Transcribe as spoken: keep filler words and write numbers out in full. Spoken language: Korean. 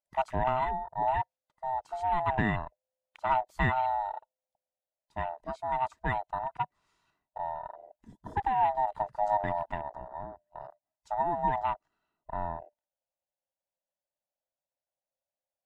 저랑 오늘 칠십년대에 제가 기아에 제가 팔십년에 출발했다 보니까 후배들도 좀 근접을 했다거든요. 지금은 이제